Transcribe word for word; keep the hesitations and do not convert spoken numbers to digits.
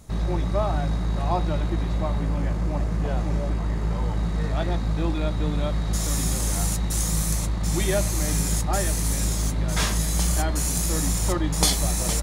twenty-five, the odds are there could be a spot where you only got twenty. Yeah. twenty. I'd have to build it up, build it up, thirty mil. We estimated it, I estimated it, you guys averaging thirty, thirty to thirty-five.